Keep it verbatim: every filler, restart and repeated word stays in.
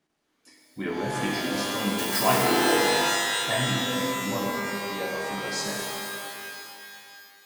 We are refugees from the tribe. Can you make one? The other figure said.